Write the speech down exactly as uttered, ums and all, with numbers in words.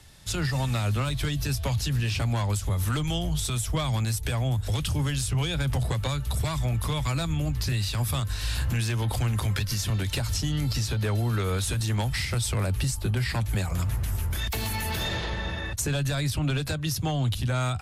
Ce journal, dans l'actualité sportive, les Chamois reçoivent Le Mans ce soir en espérant retrouver le sourire et pourquoi pas croire encore à la montée. Enfin, nous évoquerons une compétition de karting qui se déroule ce dimanche sur la piste de Chantemerle. C'est la direction de l'établissement qui l'a